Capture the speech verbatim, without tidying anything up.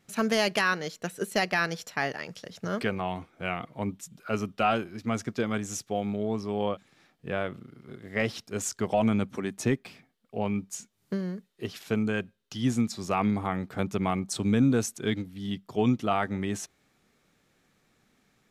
Das haben wir ja gar nicht. Das ist ja gar nicht Teil eigentlich, ne? Genau, ja. Und also da, ich meine, es gibt ja immer dieses Bon mot so, ja, Recht ist geronnene Politik. Und mhm. ich finde, diesen Zusammenhang könnte man zumindest irgendwie grundlagenmäßig